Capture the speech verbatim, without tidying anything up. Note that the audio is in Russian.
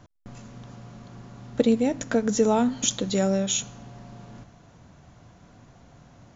привет как дела что делаешь